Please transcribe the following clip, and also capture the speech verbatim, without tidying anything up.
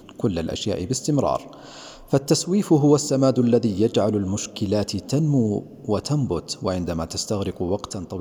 كل الأشياء باستمرار. فالتسويف هو السماد الذي يجعل المشكلات تنمو وتنبت، وعندما تستغرق وقتا طويلا